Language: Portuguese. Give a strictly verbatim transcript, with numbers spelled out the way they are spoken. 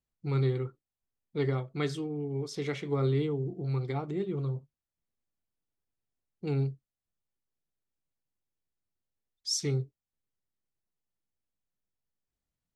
Maneiro. Legal. Mas o, você já chegou a ler o, o mangá dele ou não? Hum, sim.